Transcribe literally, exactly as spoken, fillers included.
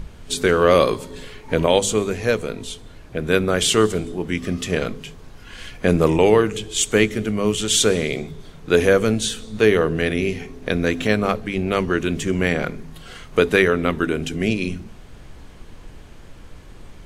thereof, and also the heavens, and then thy servant will be content. And the Lord spake unto Moses, saying, The heavens, they are many, and they cannot be numbered unto man, but they are numbered unto me.